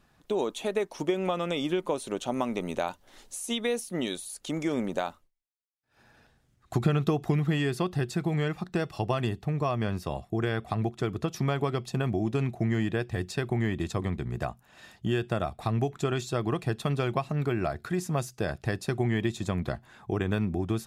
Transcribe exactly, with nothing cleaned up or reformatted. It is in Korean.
또 최대 구백만 원에 이를 것으로 전망됩니다. 씨비에스 뉴스 김규웅입니다. 국회는 또 본회의에서 대체공휴일 확대 법안이 통과하면서 올해 광복절부터 주말과 겹치는 모든 공휴일에 대체공휴일이 적용됩니다. 이에 따라 광복절을 시작으로 개천절과 한글날, 크리스마스 때 대체공휴일이 지정돼 올해는 모두